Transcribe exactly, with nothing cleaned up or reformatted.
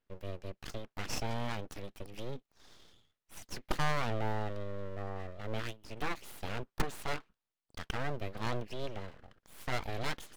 des, des prix pas chers, une qualité de vie. Si tu prends le, le, l'Amérique du Nord, c'est un peu ça. Il y a quand même de grandes villes, ça et là,